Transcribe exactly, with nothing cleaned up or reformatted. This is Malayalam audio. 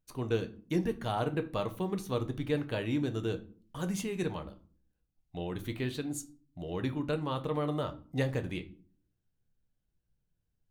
കൊണ്ട് എന്റെ കാറിന്റെ പെർഫോമൻസ് വർദ്ധിപ്പിക്കാൻ കഴിയുമെന്നത് അതിശയകരമാണ്. മോഡിഫിക്കേഷൻസ് മോടി കൂട്ടാൻ മാത്രമാണെന്നാ ഞാൻ കരുതിയേ.